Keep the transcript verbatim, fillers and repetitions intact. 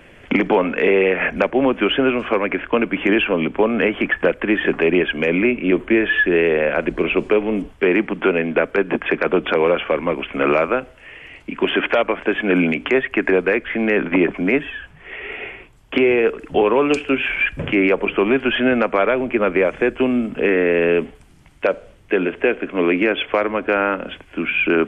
Λοιπόν, ε, να πούμε ότι ο Σύνδεσμος Φαρμακευτικών Επιχειρήσεων λοιπόν έχει εξήντα τρεις εταιρείες μέλη, οι οποίες ε, αντιπροσωπεύουν περίπου το ενενήντα πέντε τοις εκατό της αγοράς φαρμάκου στην Ελλάδα. είκοσι επτά από αυτές είναι ελληνικές και τριάντα έξι είναι διεθνείς. Και ο ρόλος τους και η αποστολή τους είναι να παράγουν και να διαθέτουν ε, τα τελευταία τεχνολογίας φάρμακα στους